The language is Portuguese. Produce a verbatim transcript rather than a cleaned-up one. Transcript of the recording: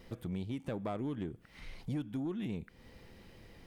Me irrita o barulho. E o Dully